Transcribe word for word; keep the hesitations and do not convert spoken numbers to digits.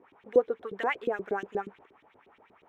воду туда и обратно.